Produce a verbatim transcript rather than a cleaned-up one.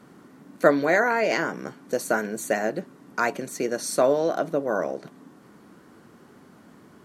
"From where I am," the sun said, "I can see the soul of the world."